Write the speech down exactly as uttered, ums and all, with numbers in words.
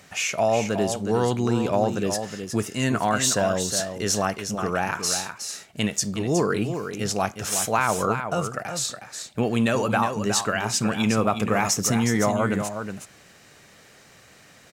all that is worldly, all that is within ourselves is like grass, and its glory is like the flower of grass. And what we know about this grass, and what you know about the grass that's in your yard, and